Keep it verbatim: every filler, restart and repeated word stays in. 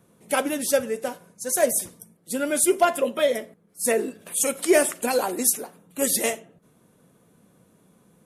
cabinet du chef de l'État. C'est ça ici. Je ne me suis pas trompé. Hein. C'est ce qui est dans la liste là que j'ai